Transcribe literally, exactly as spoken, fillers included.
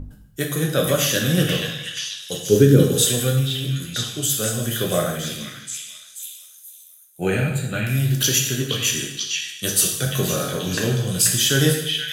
Jako je ta vaše, není to? Odpověděl oslovený v duchu svého vychování. Vojáci na něj vytřeštili oči. Něco takového už dlouho neslyšeli